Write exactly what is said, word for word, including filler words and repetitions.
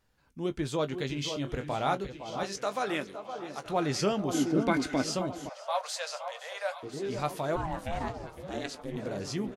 No episódio que a gente tinha preparado, mas está valendo. Atualizamos com participação de Mauro César Pereira e Rafael Oliveira, da E S P N Brasil,